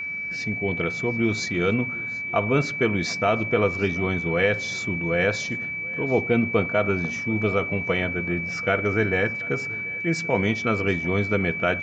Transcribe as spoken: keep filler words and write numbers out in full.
Se encontra sobre o oceano, avança pelo estado pelas regiões oeste e sudoeste, provocando pancadas de chuvas acompanhadas de descargas elétricas, principalmente nas regiões da metade